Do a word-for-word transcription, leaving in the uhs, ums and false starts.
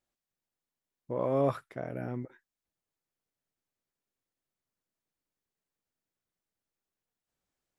Oh, caramba.